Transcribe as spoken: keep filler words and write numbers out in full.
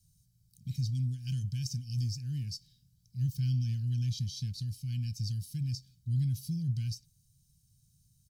Because when we're at our best in all these areas, our family, our relationships, our finances, our fitness, we're going to feel our best.